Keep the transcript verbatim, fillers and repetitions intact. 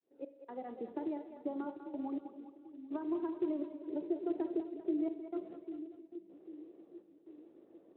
a garantizar y hacer llamados comunes. Vamos a celebrar los actos de